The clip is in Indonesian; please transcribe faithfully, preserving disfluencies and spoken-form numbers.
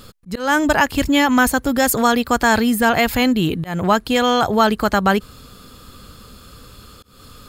Jelang berakhirnya masa tugas Wali Kota Rizal Effendi dan Wakil Wali Kota Balikpapan